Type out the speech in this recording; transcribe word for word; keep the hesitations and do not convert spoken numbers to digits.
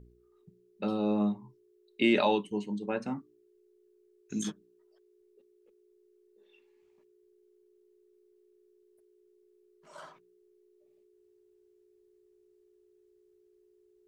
äh, E-Autos und so weiter.